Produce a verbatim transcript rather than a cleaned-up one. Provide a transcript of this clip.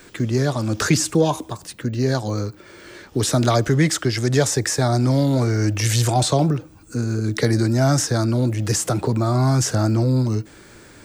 particulière, à notre histoire particulière euh, au sein de la République. Ce que je veux dire, c'est que c'est un nom euh, du vivre ensemble euh, calédonien, c'est un nom du destin commun, c'est un nom... Euh,